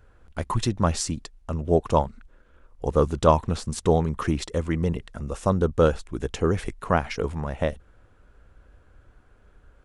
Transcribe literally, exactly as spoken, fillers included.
I quitted my seat and walked on, although the darkness and storm increased every minute and the thunder burst with a terrific crash over my head.